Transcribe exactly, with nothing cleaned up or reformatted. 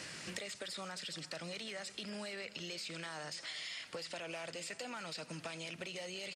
Tres personas resultaron heridas y nueve lesionadas. Pues para hablar de este tema nos acompaña el brigadier